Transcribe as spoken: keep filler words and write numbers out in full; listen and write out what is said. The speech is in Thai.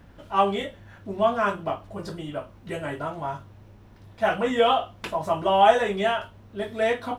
เอางี้มึงว่างานแบบควรจะมีแบบยังไงบ้างวะแขกไม่เยอะสองสามร้อยอะไรเงี้ยเล็กๆครับ